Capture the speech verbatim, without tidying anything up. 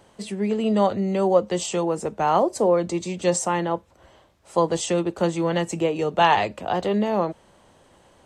really not know what the show was about, or did you just sign up for the show because you wanted to get your bag? I don't know.